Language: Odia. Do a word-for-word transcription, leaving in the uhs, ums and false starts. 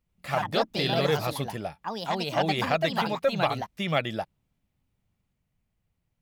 ଖାଦ୍ୟ ତେଲରେ ଭାସୁଥିଲା, ଆଉ ଏହା ଦେଖି ମୋତେ ବାନ୍ତି ମାଡ଼ିଲା।